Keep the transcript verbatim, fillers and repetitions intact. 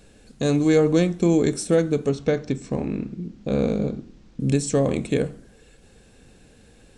And we are going to extract the perspective from uh, this drawing here.